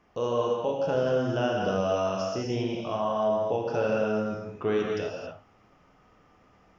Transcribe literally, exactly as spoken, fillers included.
A broken ladder sitting on broken grid.